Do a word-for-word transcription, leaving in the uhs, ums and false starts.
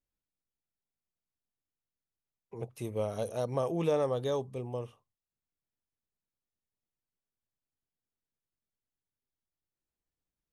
ما انت بقى ما اقول انا ما اجاوب بالمرة.